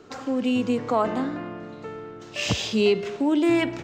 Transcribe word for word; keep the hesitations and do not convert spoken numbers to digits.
পুরীর কণা সে ভুলে